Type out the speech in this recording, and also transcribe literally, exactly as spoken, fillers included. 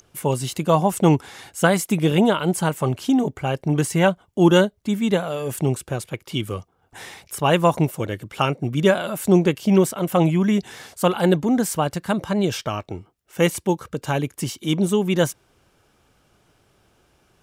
vorsichtiger Hoffnung, sei es die geringe Anzahl von Kinopleiten bisher oder die Wiedereröffnungsperspektive. Zwei Wochen vor der geplanten Wiedereröffnung der Kinos Anfang Juli soll eine bundesweite Kampagne starten. Facebook beteiligt sich ebenso wie das